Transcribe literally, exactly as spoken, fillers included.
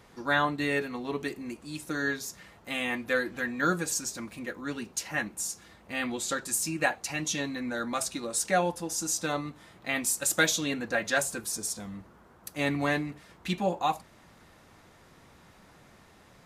grounded and a little bit in the ethers, and their, their nervous system can get really tense. And we'll start to see that tension in their musculoskeletal system, and especially in the digestive system. And when people often